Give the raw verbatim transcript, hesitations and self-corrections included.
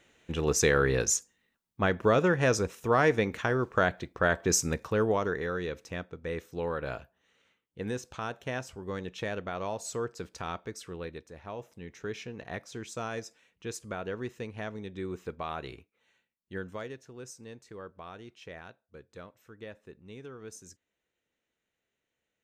Angeles areas. My brother has a thriving chiropractic practice in the Clearwater area of Tampa Bay, Florida. In this podcast, we're going to chat about all sorts of topics related to health, nutrition, exercise, just about everything having to do with the body. You're invited to listen into our body chat, but don't forget that neither of us is